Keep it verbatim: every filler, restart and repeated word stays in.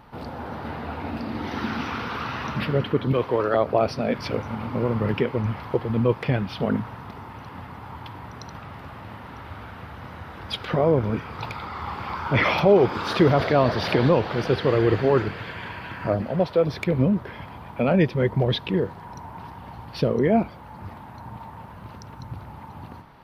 I forgot to put the milk order out last night, so I don't know what I'm going to get when I open the milk can this morning. It's probably, I hope it's two half gallons of skim milk, because that's what I would have ordered. I'm almost out of skim milk, and I need to make more skyr. So yeah.